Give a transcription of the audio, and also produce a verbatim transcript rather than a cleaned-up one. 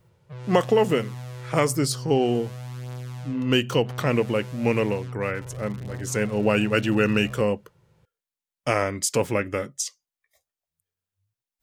McLovin has this whole makeup kind of like monologue, right? And like he's saying, oh, why you why do you wear makeup and stuff like that.